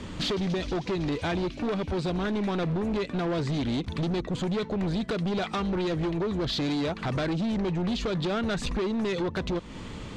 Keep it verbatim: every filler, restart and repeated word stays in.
Sheribe Okende aliyekuwa hapo zamani mwanabunge na waziri limekusudia kumzika bila amri ya viongozi wa sheria. Habari hii imejulishwa jana siku ya nne wakati wa